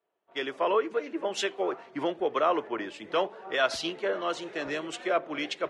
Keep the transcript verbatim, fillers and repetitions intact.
que ele falou, e, e vão, ser, e vão cobrá-lo por isso. Então, é assim que nós entendemos que a política